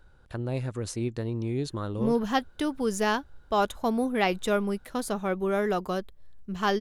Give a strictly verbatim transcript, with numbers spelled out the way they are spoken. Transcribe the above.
Can they have received any news, my lord? Muvattupuzha পথসমূহ ৰাজ্যৰ মুখ্য চহৰবোৰৰ লগত ভাল